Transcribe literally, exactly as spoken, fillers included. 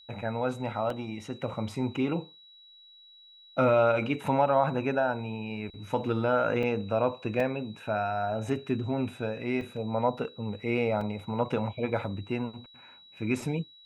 كان وزني حوالي ستة وخمسين كيلو. آه، جيت في مرة واحدة كده يعني بفضل الله ايه ضربت جامد فزدت دهون في ايه في مناطق ايه يعني في مناطق محرجة حبتين في جسمي.